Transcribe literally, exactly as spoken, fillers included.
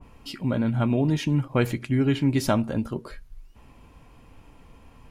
um einen harmonischen, häufig lyrischen Gesamteindruck.